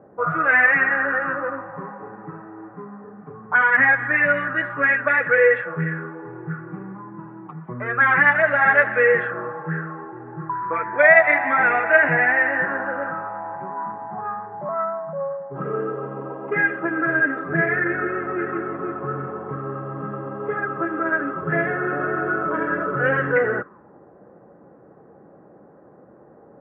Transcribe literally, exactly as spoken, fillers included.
I have felt this great vibration, and I had a lot of patience, but where is my other hand? Can't somebody say, can't somebody say,